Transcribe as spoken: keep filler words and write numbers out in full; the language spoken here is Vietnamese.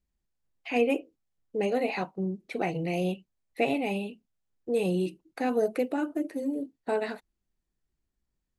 Hay đấy. Mày có thể học chụp ảnh này, vẽ này, nhảy cover K-pop các thứ, hoặc là học